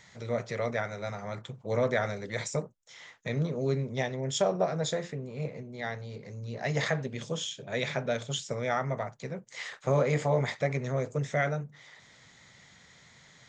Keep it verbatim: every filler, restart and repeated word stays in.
دلوقتي راضي عن اللي انا عملته وراضي عن اللي بيحصل. فاهمني؟ وإن يعني وان شاء الله انا شايف ان ايه ان يعني ان اي حد بيخش اي حد هيخش ثانويه عامه بعد كده، فهو ايه فهو محتاج ان هو يكون فعلا